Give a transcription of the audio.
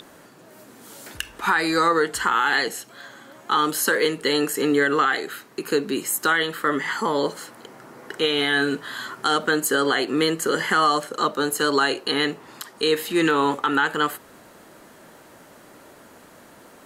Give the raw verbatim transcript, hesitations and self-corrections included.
prioritize um, certain things in your life. It could be starting from health and up until like mental health, up until like, and if you know, I'm not gonna